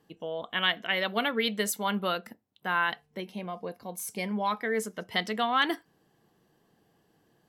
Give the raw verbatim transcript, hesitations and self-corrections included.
people. And I, I want to read this one book that they came up with called Skinwalkers at the Pentagon.